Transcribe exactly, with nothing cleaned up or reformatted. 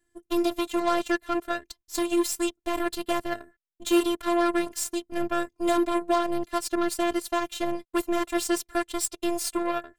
Individualize your comfort so you sleep better together. J D Power ranks Sleep Number number one in customer satisfaction with mattresses purchased in-store.